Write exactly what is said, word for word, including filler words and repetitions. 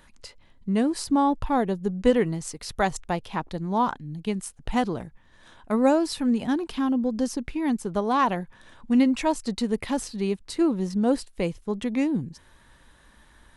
No small part of the bitterness expressed by Captain Lawton against the peddler arose from the unaccountable disappearance of the latter when entrusted to the custody of two of his most faithful dragoons.